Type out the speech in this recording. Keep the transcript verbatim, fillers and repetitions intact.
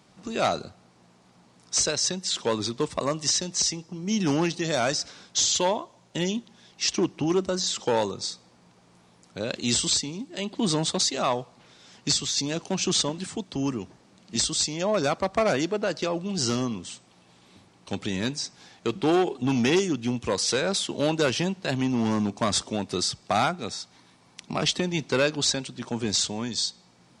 Obrigada. sessenta escolas. Eu estou falando de cento e cinco milhões de reais só em estrutura das escolas. É, isso sim é inclusão social. Isso sim é construção de futuro. Isso sim é olhar para a Paraíba daqui a alguns anos. Compreendes? Eu estou no meio de um processo onde a gente termina um ano com as contas pagas, mas tendo entregue o centro de convenções,